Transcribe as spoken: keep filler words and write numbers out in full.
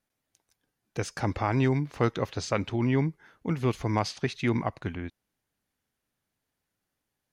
Das Campanium folgt auf das Santonium und wird vom Maastrichtium abgelöst.